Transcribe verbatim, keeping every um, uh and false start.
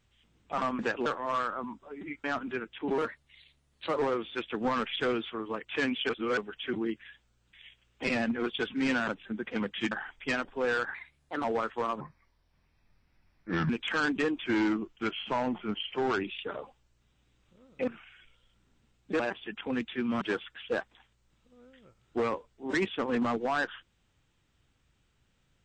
um, that there are, um, he went out and did a tour. So it was just a run of shows where it was like ten shows over two weeks. And it was just me and I, and became a two piano player and my wife, Robin. Mm-hmm. And it turned into the Songs and Stories show. And it lasted twenty-two months just set. Well, recently my wife